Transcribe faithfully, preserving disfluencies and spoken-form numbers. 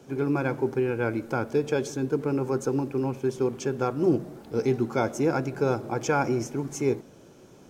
Lângă mare acoperire realitate, ceea ce se întâmplă în învățământul nostru este orice, dar nu educație, adică acea instrucție